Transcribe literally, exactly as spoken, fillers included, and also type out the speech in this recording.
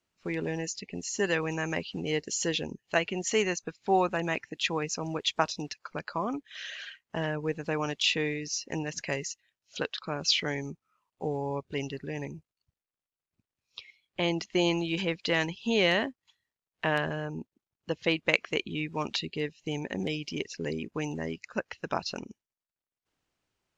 for your learners to consider when they're making their decision. They can see this before they make the choice on which button to click on, uh, whether they want to choose, in this case, flipped classroom or blended learning. And then you have down here um, the feedback that you want to give them immediately when they click the button.